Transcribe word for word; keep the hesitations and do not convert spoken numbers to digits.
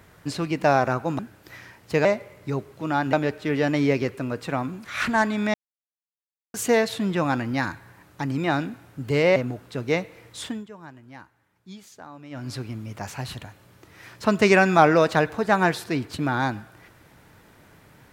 속이다라고 제가 욕구나 내가 몇 주 전에 이야기했던 것처럼 하나님의 뜻에 순종하느냐 아니면 내 목적에 순종하느냐, 이 싸움의 연속입니다. 사실은 선택이라는 말로 잘 포장할 수도 있지만